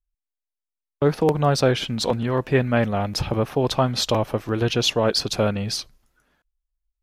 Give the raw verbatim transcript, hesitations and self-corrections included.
Both organisations on the European mainland have a full-time staff of religious rights attorneys.